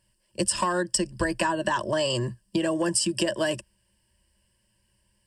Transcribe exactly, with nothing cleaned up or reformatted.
it's hard to break out of that lane. You know, once you get like